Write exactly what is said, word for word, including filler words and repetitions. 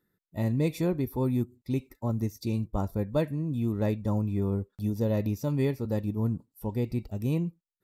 And make sure before you click on this change password button, you write down your user I D somewhere so that you don't forget it again.